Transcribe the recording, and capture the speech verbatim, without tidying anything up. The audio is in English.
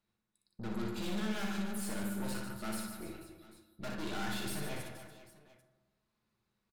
The volcano in action itself was a catastrophe, but the ash is an effort.